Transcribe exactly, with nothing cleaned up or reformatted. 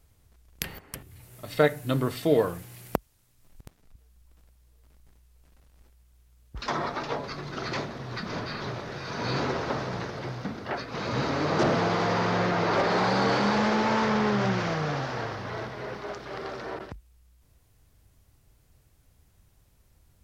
Effect number four.